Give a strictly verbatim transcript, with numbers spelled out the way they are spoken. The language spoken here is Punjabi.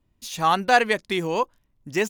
ਸ਼ਾਨਦਾਰ ਵਿਅਕਤੀ ਹੋ! ਜਿਸ